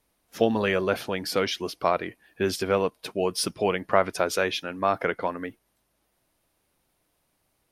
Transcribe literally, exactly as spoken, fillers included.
Formerly a left-wing socialist party, it has developed towards supporting privatization and market economy.